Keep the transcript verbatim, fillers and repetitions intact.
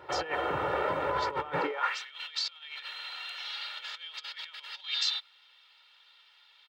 That's it. Slovakia.